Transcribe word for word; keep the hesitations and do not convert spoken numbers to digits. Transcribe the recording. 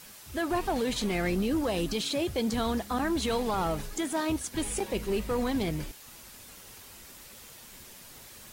The revolutionary new way to shape and tone arms you'll love, designed specifically for women.